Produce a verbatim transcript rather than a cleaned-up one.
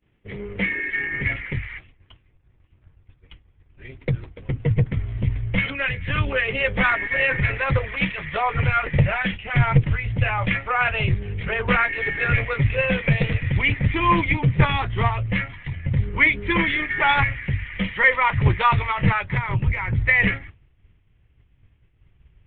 two ninety-two, where hip-hop lives. Another week of dogging out dot com Freestyle Fridays. Trey Rock in the building. What's good, man? Week two, Utah drop. Week two, Utah. Trey Rock with dogging out dot com. We got static.